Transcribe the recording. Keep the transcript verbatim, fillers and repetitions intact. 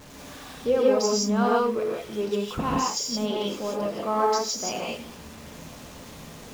There was no request made for the guards today.